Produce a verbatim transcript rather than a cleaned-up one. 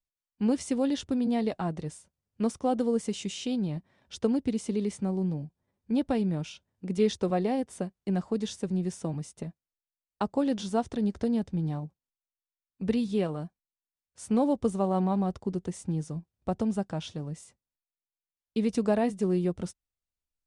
Мы всего лишь поменяли адрес, но складывалось ощущение, что мы переселились на Луну. Не поймешь, где и что валяется, и находишься в невесомости. А колледж завтра никто не отменял. Бриела. Снова позвала мама откуда-то снизу, потом закашлялась. И ведь угораздило ее просто...